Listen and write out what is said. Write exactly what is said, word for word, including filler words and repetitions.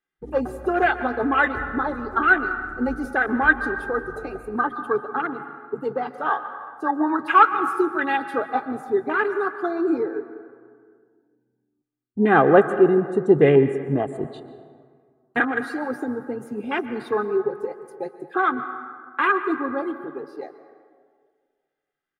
They stood up like a mighty, mighty army, and they just started marching toward the tanks and marching toward the army, but they backed off. So when we're talking supernatural atmosphere, God is not playing here. Now, let's get into today's message. I'm going to share with some of the things he has been showing me what to expect to come. I don't think we're ready for this yet.